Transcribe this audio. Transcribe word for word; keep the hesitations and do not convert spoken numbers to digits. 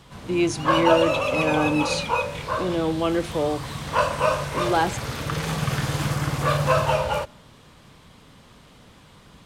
these weird and, you know, wonderful lessons.